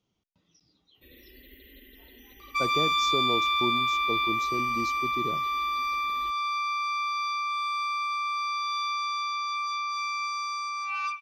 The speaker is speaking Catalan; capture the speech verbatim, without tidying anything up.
Aquests són els punts que el Consell discutirà.